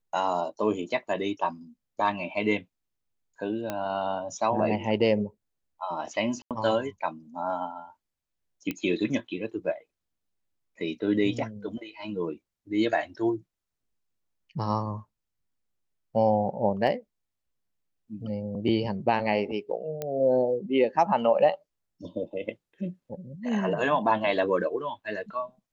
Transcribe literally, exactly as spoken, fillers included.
Uh, tôi thì chắc là đi tầm ba ngày hai đêm, thứ uh, sáu bảy ngày hai đêm. Uh, sáng sớm ờ. tới tầm uh, chiều chiều chủ nhật gì đó tôi về. Thì tôi đi ừ. chắc cũng đi hai người, đi với bạn tôi. Ờ, ồ, ổn đấy. Ừ. Mình đi hẳn ba ngày thì cũng đi ở khắp Hà Nội đấy. À, lỡ đúng không? ba ngày là vừa đủ đúng không? Hay là có